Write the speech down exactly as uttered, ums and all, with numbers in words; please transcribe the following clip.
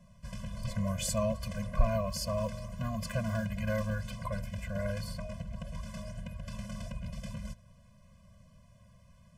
Some more salt, a big pile of salt. That one's kind of hard to get over. It took quite a few tries.